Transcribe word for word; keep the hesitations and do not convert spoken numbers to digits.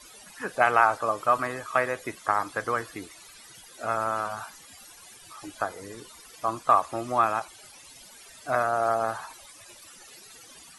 ดาราเราก็ไม่ค่อยได้ติดตามจะด้วยสิเอ่อสงสัยต้องตอบมั่วๆละเอ่อ